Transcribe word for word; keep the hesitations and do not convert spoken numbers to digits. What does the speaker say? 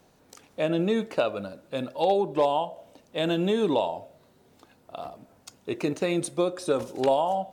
and a new covenant, an old law and a new law. Um, it contains books of law